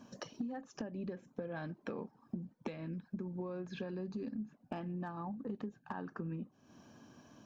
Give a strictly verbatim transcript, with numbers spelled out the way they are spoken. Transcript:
He had studied Esperanto, then the world's religions, and now it is alchemy.